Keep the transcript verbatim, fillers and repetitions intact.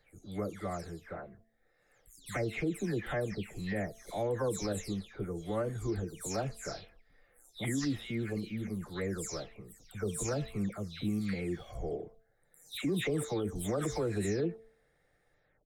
what God has done. By taking the time to connect all of our blessings to the one who has blessed us, we receive an even greater blessing, the blessing of being made whole. Being thankful, as wonderful as it is,